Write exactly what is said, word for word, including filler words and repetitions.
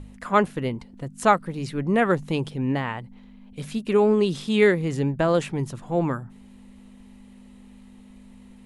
confident that Socrates would never think him mad if he could only hear his embellishments of Homer.